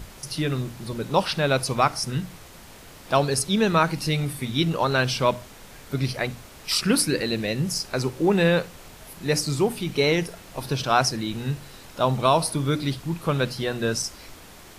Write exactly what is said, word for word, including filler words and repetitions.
um somit noch schneller zu wachsen. Darum ist E-Mail-Marketing für jeden Online-Shop wirklich ein Schlüsselelement. Also ohne lässt du so viel Geld auf der Straße liegen. Darum brauchst du wirklich gut konvertierendes